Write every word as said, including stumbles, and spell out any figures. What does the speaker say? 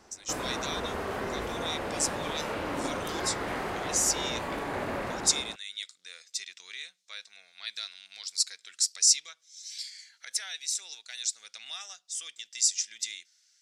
значит, Майдана, который позволил вернуть России утерянные некогда территории, поэтому Майдану можно сказать только спасибо. Хотя веселого, конечно, в этом мало, сотни тысяч людей